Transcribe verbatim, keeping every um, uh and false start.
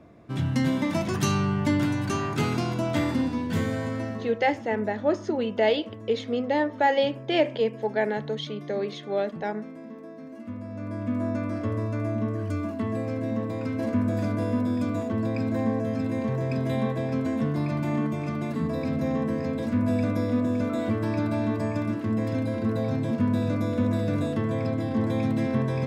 Jut eszembe, hosszú ideig és mindenfelé térképfoganatosító is voltam.